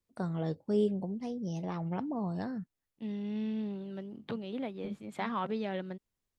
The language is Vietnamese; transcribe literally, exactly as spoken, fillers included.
Cần lời khuyên cũng thấy nhẹ lòng lắm rồi á. Ừm, mình tôi nghĩ là vậy, xã hội bây giờ là mình